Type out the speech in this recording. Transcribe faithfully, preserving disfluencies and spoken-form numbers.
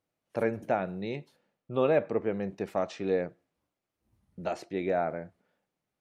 trenta anni non è propriamente facile da spiegare.